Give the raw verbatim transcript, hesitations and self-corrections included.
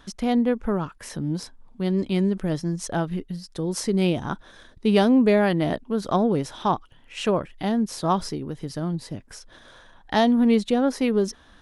His tender paroxysms, when in the presence of his Dulcinea, the young baronet was always hot, short, and saucy with his own sex, and when his jealousy was